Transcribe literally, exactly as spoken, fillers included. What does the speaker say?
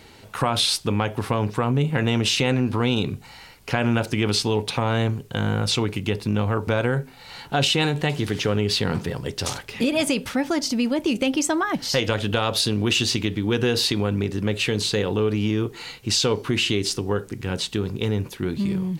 across the microphone from me. Her name is Shannon Bream. Kind enough to give us a little time uh, so we could get to know her better. Uh, Shannon, thank you for joining us here on Family Talk. It is a privilege to be with you. Thank you so much. Hey, Doctor Dobson wishes he could be with us. He wanted me to make sure and say hello to you. He so appreciates the work that God's doing in and through you. Mm.